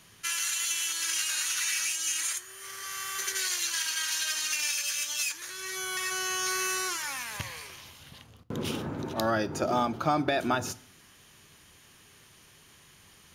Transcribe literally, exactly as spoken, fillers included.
All right, to um, combat my